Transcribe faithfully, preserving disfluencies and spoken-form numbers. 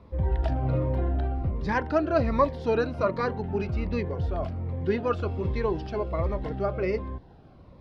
झारखंड रो हेमंत सोरेन सरकार को पूरी दुई वर्ष दुई वर्ष पूर्तिर उत्सव पालन करथुवा बेले